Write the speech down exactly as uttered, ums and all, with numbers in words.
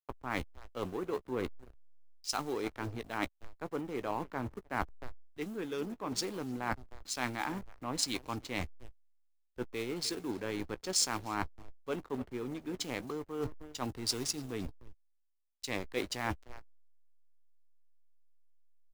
gặp phải ở mỗi độ tuổi. Xã hội càng hiện đại, các vấn đề đó càng phức tạp, đến người lớn còn dễ lầm lạc, sa ngã, nói gì con trẻ. Thực tế, giữa đủ đầy vật chất xa hoa, vẫn không thiếu những đứa trẻ bơ vơ trong thế giới riêng mình. Trẻ cậy cha.